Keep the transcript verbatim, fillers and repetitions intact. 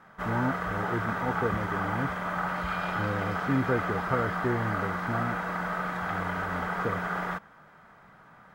No, that isn't also making noise. Uh, it seems like the power steering, but it's not. Uh, so